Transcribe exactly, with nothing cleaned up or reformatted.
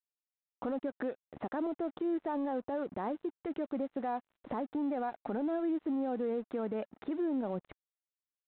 この曲、坂本九さんが歌う大ヒット曲ですが、最近ではコロナウイルスによる影響で気分が落ち